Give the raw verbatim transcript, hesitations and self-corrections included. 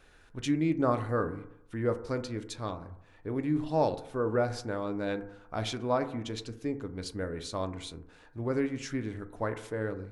But you need not hurry, for you have plenty of time, and when you halt for a rest now and then, I should like you just to think of Miss Mary Saunderson, and whether you treated her quite fairly.